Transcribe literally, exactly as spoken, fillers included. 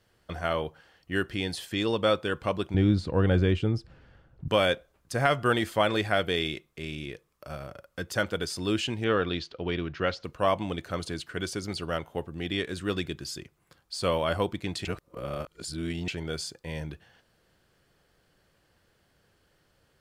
on how Europeans feel about their public news organizations. But to have Bernie finally have a a uh, attempt at a solution here, or at least a way to address the problem when it comes to his criticisms around corporate media, is really good to see. So I hope he continues uh, this and